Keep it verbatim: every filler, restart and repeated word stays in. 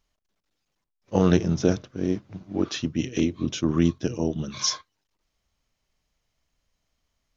Only in that way would he be able to read the omens.